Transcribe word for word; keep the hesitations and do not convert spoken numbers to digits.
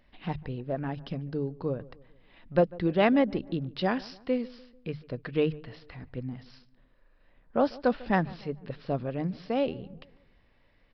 happy when I can do good, but to remedy injustice is the greatest happiness. Rostov fancied the sovereign saying,